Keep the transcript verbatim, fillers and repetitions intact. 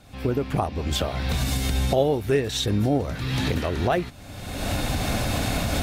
where the problems are. All this and more in the Light